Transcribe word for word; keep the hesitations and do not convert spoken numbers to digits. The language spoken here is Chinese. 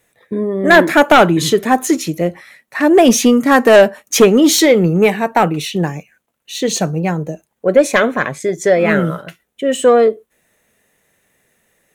嗯，那他到底是他自己的，他内心他的潜意识里面，他到底是哪是什么样的？我的想法是这样啊，嗯、就是说，